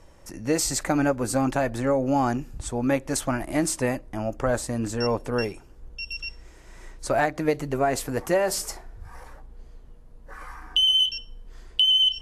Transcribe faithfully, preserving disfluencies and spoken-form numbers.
This is coming up with zone type zero one, so we'll make this one an instant and we'll press in zero three. So activate the device for the test.